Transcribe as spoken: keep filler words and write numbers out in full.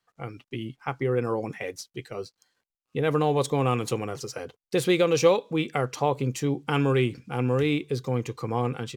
and be happier in our own heads, because you never know what's going on in someone else's head. This week on the show, we are talking to Anne-Marie. Anne-Marie is going to come on and she's